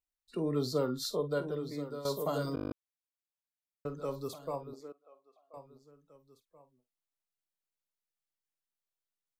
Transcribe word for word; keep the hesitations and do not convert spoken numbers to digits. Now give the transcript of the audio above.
two results. So that will be the final result of this problem.